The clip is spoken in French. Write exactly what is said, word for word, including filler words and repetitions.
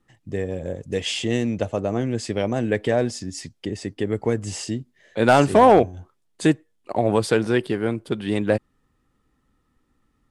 de, de Chine, d'affaires de même. Là. C'est vraiment local, c'est, c'est, c'est québécois d'ici. Mais dans le c'est, fond, euh... tu sais, on va se le dire, Kevin, tout vient de la